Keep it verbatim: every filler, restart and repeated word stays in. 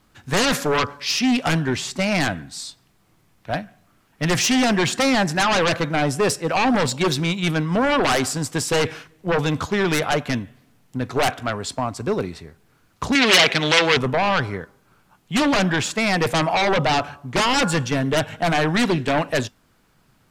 Therefore, she understands. Okay? And if she understands, now I recognize this, it almost gives me even more license to say, well, then clearly I can neglect my responsibilities here. Clearly I can lower the bar here. You'll understand if I'm all about God's agenda and I really don't as